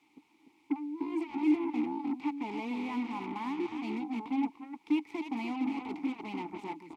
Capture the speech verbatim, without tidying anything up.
थाखायलाय आंहा मा नायनो अन्थाइ किक सायख'नायाव मदद होलाबायनांगौ जाखो